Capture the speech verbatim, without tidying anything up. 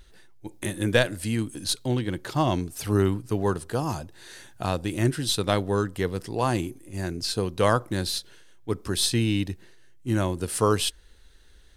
And, and that view is only going to come through the Word of God. Uh, the entrance of thy word giveth light. And so darkness would precede, you know, the first